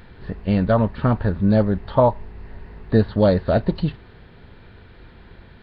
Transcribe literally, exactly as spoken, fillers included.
and Donald Trump has never talked this way. So I think he